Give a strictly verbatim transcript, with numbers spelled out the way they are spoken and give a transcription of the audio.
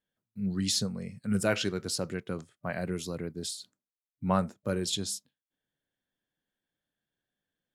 recently, and it's actually like the subject of my editor's letter this month, but it's just